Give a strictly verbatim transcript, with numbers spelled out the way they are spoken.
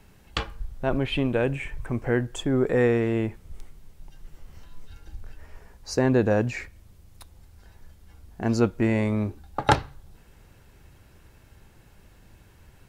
that machined edge compared to a sanded edge ends up being